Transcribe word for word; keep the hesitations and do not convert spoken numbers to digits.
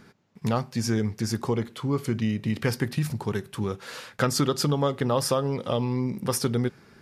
Na, diese, diese Korrektur für die, die Perspektivenkorrektur. Kannst du dazu nochmal genau sagen, ähm, was du damit